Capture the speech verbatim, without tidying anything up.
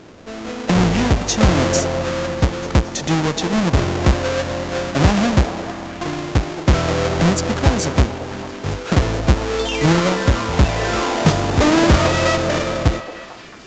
And you have a chance to do what you want to do. And I know it. And it's because of you. You know what?